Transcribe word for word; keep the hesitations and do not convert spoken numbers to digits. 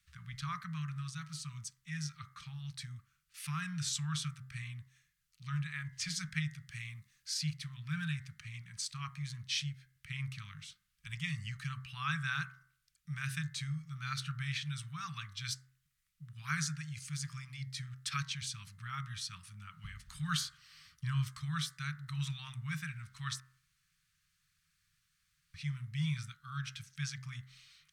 that we talk about in those episodes is a call to find the source of the pain, learn to anticipate the pain, seek to eliminate the pain, and stop using cheap painkillers. And again, you can apply that method to the masturbation as well. Like, just why is it that you physically need to touch yourself, grab yourself in that way? Of course, you know, of course that goes along with it. And of course, human beings, the urge to physically